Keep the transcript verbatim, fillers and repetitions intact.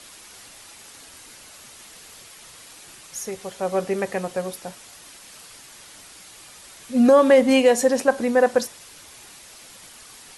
Sí, por favor, dime que no te gusta. No me digas, eres la primera persona.